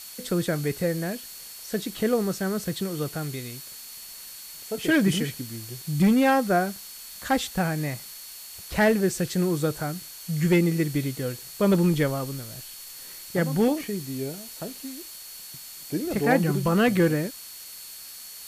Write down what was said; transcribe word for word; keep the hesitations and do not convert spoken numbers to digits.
çalışan veteriner saçı kel olmasına rağmen saçını uzatan biriydi. Saç Şöyle düşün. Gibiydi. Dünyada kaç tane kel ve saçını uzatan güvenilir biri gördün? Bana bunun cevabını ver. Ya ama bu şeydi ya. Sanki tekrar diyorum, bana göre